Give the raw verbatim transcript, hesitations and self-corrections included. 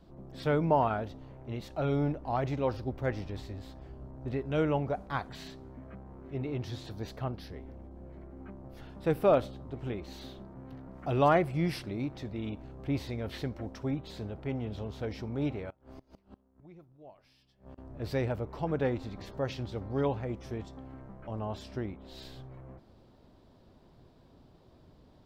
so mired in its own ideological prejudices that it no longer acts in the interests of this country. So first, the police. Alive usually to the policing of simple tweets and opinions on social media, we have watched as they have accommodated expressions of real hatred on our streets.